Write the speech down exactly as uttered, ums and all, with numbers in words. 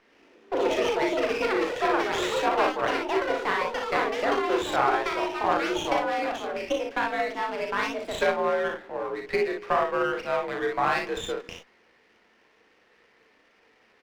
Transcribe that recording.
which is repeated to celebrate and emphasize the heart of song. Repeated proverbs not only remind us of similar or repeated proverbs not only remind us of